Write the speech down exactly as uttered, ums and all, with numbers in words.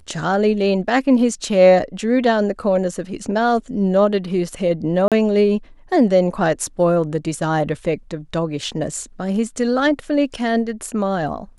Charlie leaned back in his chair, drew down the corners of his mouth, nodded his head knowingly, and then quite spoiled the desired effect of doggishness by his delightfully candid smile.